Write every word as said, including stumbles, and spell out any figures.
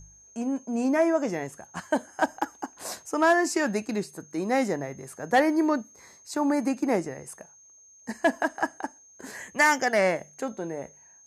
い、いないわけじゃないですか。その話をできる人っていないじゃないですか。誰にも証明できないじゃないですか。なんかね、ちょっとね、